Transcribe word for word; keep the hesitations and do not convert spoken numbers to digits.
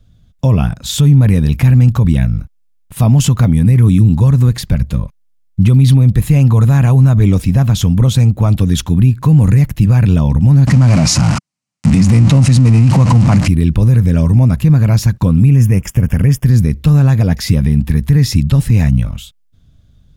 Hola, soy María del Carmen Cobian, famoso camionero y un gordo experto. Yo mismo empecé a engordar a una velocidad asombrosa en cuanto descubrí cómo reactivar la hormona quemagrasa. Desde entonces me dedico a compartir el poder de la hormona quemagrasa con miles de extraterrestres de toda la galaxia de entre tres y doce años.